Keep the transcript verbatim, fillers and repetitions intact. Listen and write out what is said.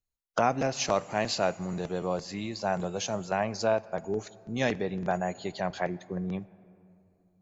قبل از چار پنج ساعت مونده به بازی زن داداشم زنگ زد و گفت میای بریم ونک یکم خرید کنیم؟